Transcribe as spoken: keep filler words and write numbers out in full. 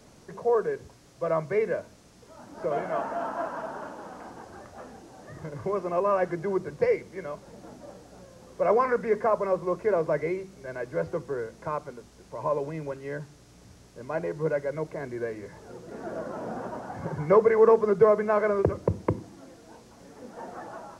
recorded, but on beta. So, you know, there wasn't a lot I could do with the tape, you know. But I wanted to be a cop when I was a little kid. I was like eight, and I dressed up for a cop in the, for Halloween one year. In my neighborhood, I got no candy that year. Nobody would open the door. I'd be knocking on the door.